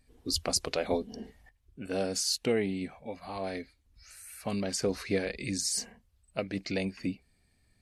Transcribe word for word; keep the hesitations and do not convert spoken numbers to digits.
whose passport I hold. The story of how I found myself here is a bit lengthy.